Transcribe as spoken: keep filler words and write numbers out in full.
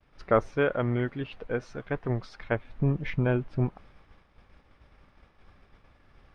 Gasse ermöglicht es Rettungskräften, schnell zum